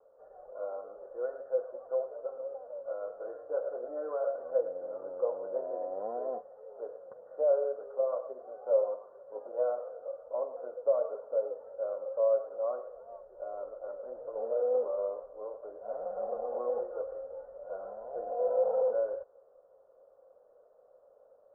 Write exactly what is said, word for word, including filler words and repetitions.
Um, if you're interested, talk to them. Uh, but it's just a new application that we've got within the industry. The show, the classes and so on will be out onto cyberspace um, by tonight, um, and people all over the world will be, will be looking. Um,